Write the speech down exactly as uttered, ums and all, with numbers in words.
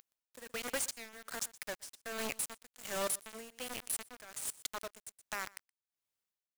For the wind was tearing across the coast, throwing itself up the hills, and leaping in sudden gusts to top up its back.